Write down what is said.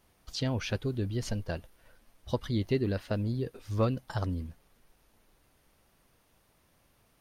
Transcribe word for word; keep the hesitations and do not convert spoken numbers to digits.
Il appartient au château de Biesenthal, propriété de la famille von Arnim.